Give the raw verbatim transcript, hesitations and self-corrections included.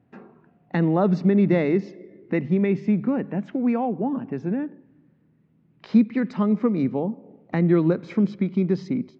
and loves many days, that he may see good. That's what we all want, isn't it? Keep your tongue from evil and your lips from speaking deceit.